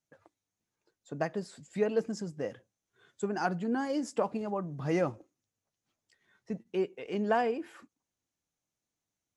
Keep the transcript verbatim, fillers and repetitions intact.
So that is, fearlessness is there. So when Arjuna is talking about bhaya, see, in life,